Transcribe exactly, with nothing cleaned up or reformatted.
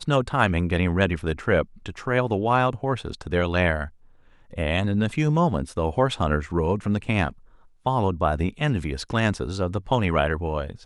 no time in getting ready for the trip to trail the wild horses to their lair, and in a few moments the horse hunters rode from the camp, followed by the envious glances of the Pony Rider Boys.